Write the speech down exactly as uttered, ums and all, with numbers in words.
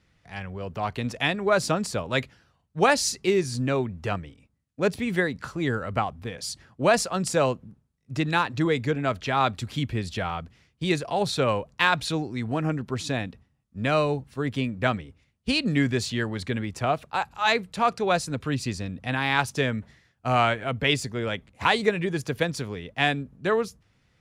and Will Dawkins and Wes Unseld. Like, Wes is no dummy. Let's be very clear about this. Wes Unseld did not do a good enough job to keep his job. He is also absolutely one hundred percent no freaking dummy. He knew this year was going to be tough. I, I've talked to Wes in the preseason, and I asked him uh, basically, like, how are you going to do this defensively? And there was